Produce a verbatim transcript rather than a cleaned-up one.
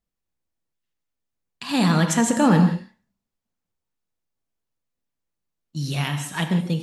Hey Alex, how's it going? Yes, I've been thinking